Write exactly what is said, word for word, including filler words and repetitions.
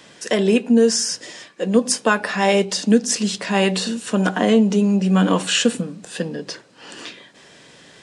Erlebnis, Nutzbarkeit, Nützlichkeit von allen Dingen, die man auf Schiffen findet.